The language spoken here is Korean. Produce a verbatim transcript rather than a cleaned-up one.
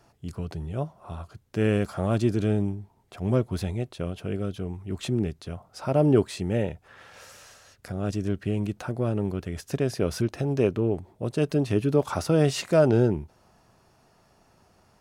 이거든요. 아, 그때 강아지들은 정말 고생했죠. 저희가 좀 욕심냈죠. 사람 욕심에 강아지들 비행기 타고 하는 거 되게 스트레스였을 텐데도 어쨌든 제주도 가서의 시간은